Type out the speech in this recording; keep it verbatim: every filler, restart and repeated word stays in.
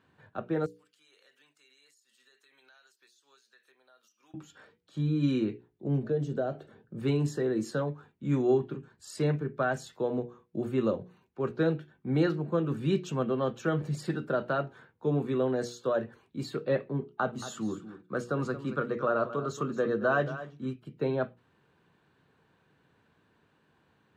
apenas porque é do interesse de determinadas pessoas, de determinados grupos, que um candidato vença a eleição e o outro sempre passe como o vilão. Portanto, mesmo quando vítima, Donald Trump tem sido tratado como vilão nessa história. Isso é um absurdo. absurdo. Mas estamos aqui para declarar toda a solidariedade e que tenha